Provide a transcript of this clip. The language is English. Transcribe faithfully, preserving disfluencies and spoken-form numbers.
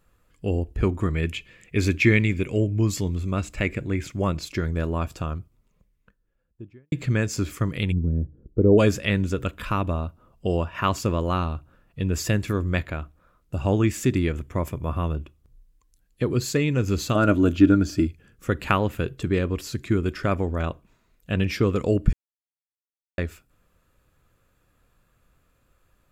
or pilgrimage, is a journey that all Muslims must take at least once during their lifetime. The journey commences from anywhere, but always ends at the Kaaba, or House of Allah, in the center of Mecca, the holy city of the Prophet Muhammad. It was seen as a sign of legitimacy for a caliphate to be able to secure the travel route and ensure that all people were safe.